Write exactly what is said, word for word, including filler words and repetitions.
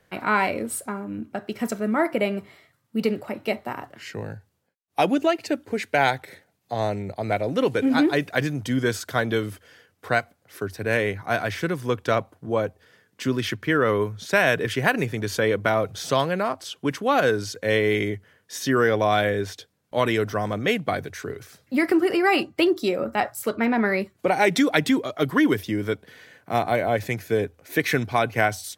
eyes. Um, but because of the marketing, we didn't quite get that. Sure. I would like to push back on on that a little bit. Mm-hmm. I, I, I didn't do this kind of prep for today. I, I should have looked up what Julie Shapiro said, if she had anything to say about Songonauts, which was a serialized audio drama made by The Truth. You're completely right. Thank you. That slipped my memory. But I do I do agree with you that uh, I, I think that fiction podcasts